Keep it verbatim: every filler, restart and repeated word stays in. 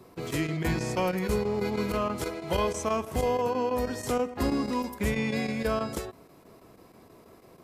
De-me saiuna, vossa força tudo cria.